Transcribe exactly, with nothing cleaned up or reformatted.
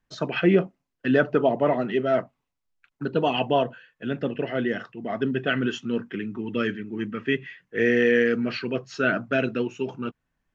الصباحيه اللي هي بتبقى عباره عن ايه بقى؟ بتبقى عباره اللي انت بتروح على اليخت وبعدين بتعمل سنوركلينج ودايفنج، وبيبقى فيه آه، مشروبات سا- بارده وسخنه